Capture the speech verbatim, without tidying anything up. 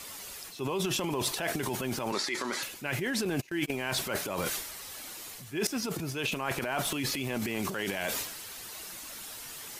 So those are some of those technical things I want to see from it. Now, here's an intriguing aspect of it. This is a position I could absolutely see him being great at.